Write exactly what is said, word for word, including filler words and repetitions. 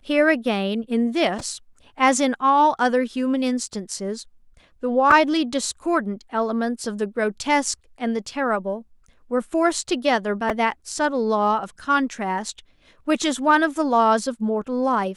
Here again, in this, as in all other human instances, the widely discordant elements of the grotesque and the terrible were forced together by that subtle law of contrast which is one of the laws of mortal life.